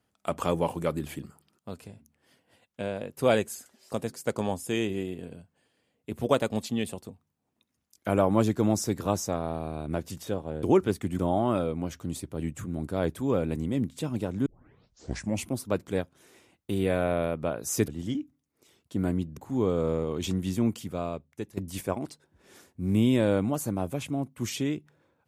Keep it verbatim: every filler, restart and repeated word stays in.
après avoir regardé le film. Ok. Euh, toi, Alex, quand est-ce que ça a commencé et, euh, et pourquoi tu as continué surtout ? Alors moi j'ai commencé grâce à ma petite sœur, euh, drôle parce que du temps, euh, moi je connaissais pas du tout le manga et tout, euh, l'anime, elle me dit tiens regarde-le, franchement je pense que ça va te plaire. Et euh, bah, c'est Lily qui m'a mis, du coup euh, j'ai une vision qui va peut-être être différente, mais euh, moi ça m'a vachement touché